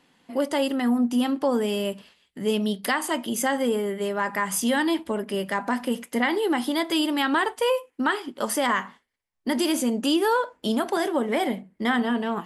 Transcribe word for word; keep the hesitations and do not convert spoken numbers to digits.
Me cuesta irme un tiempo de, de mi casa, quizás de, de vacaciones, porque capaz que extraño. Imagínate irme a Marte, más, o sea, no tiene sentido y no poder volver. No, no, no.